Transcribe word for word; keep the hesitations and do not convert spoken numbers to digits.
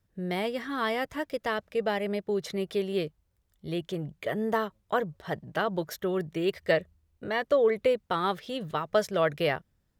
मैं यहाँ आया था किताब के बारे में पूछने के लिए, लेकिन गंदा और भद्दा बुक स्टोर देखकर मैं तो उल्टे पाँव ही वापस लौट गया।